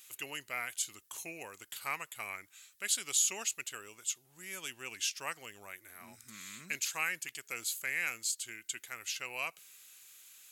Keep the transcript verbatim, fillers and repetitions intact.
going back to the core, the Comic-Con, basically the source material that's really, really struggling right now, mm-hmm. and trying to get those fans to, to kind of show up.